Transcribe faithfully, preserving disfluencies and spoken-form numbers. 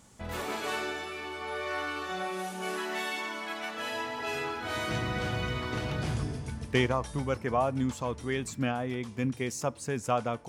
तेरह अक्टूबर के बाद न्यू साउथ वेल्स में आए एक दिन के सबसे ज्यादा